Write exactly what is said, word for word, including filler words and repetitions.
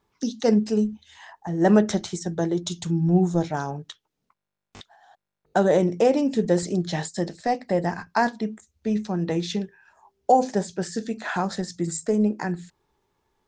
significantly limited his ability to move around. Uh, and adding to this injustice, the fact that the R D P foundation of the specific house has been standing unfair